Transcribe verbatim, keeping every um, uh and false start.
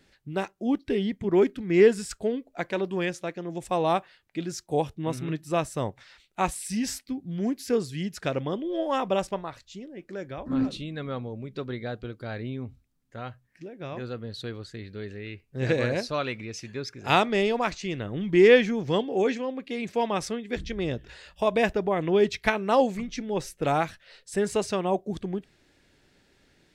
na U T I por oito meses com aquela doença lá que eu não vou falar, porque eles cortam nossa uhum. monetização. Assisto muito seus vídeos, cara. Manda um abraço pra Martina aí, que legal. Martina, cara. Meu amor, muito obrigado pelo carinho, tá? Que legal. Deus abençoe vocês dois aí. É. Agora é só alegria, se Deus quiser. Amém, ô Martina. Um beijo. Vamos, hoje vamos aqui, informação e divertimento. Roberta, boa noite. Canal Vim Te Mostrar. Sensacional, curto muito.